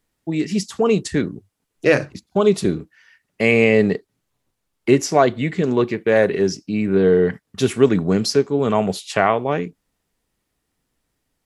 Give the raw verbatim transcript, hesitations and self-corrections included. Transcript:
he's twenty-two. Yeah. He's twenty-two. And it's like you can look at that as either just really whimsical and almost childlike,